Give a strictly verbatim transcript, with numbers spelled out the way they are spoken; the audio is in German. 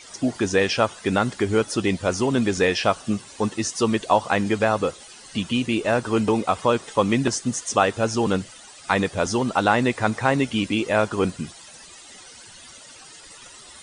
Buchgesellschaft genannt, gehört zu den Personengesellschaften und ist somit auch ein Gewerbe. Die GbR-Gründung erfolgt von mindestens zwei Personen. Eine Person alleine kann keine GbR gründen.